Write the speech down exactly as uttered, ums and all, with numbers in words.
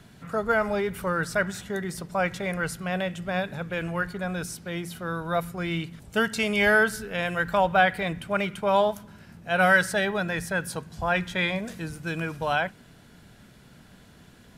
Program lead for cybersecurity supply chain risk management. Have been working in this space for roughly thirteen years, and recall back in twenty twelve at R S A when they said supply chain is the new black.